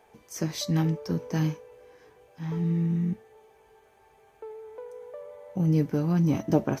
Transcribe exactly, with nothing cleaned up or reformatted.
coś nam tutaj um, u nie było? Nie, dobra,